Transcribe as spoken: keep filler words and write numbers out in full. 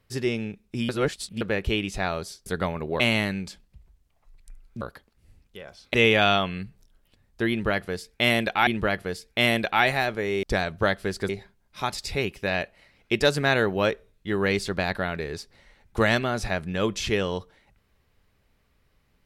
visiting, he's at Katie's house. They're going to work. And work. Yes. They, um, they're eating breakfast. And I'm eating breakfast. And I have a, to have breakfast because hot take that it doesn't matter what your race or background is. Grandmas have no chill.